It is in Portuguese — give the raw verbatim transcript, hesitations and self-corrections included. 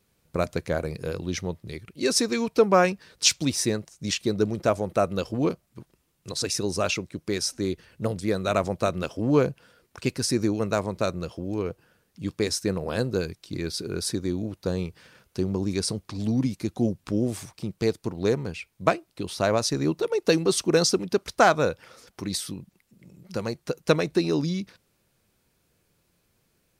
para atacarem uh, Luís Montenegro. E a C D U também, displicente, diz que anda muito à vontade na rua. Não sei se eles acham que o P S D não devia andar à vontade na rua. Porque é que a C D U anda à vontade na rua e o P S D não anda? Que a C D U tem, tem uma ligação telúrica com o povo que impede problemas? Bem, que eu saiba, a C D U também tem uma segurança muito apertada. Por isso, também, também tem ali